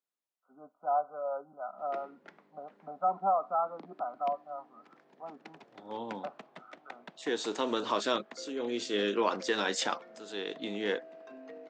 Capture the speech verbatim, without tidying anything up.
直接加个一两呃每每张票加个一百刀这样子，我已经哦，确实他们好像是用一些软件来抢这些音乐，